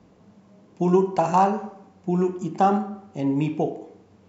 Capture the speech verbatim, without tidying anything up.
Pulut Tatal Pulut Hitam and Mee Pok